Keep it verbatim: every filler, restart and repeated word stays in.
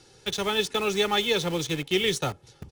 Εξαφανίστηκαν ως διαμαγείας από τη σχετική λίστα.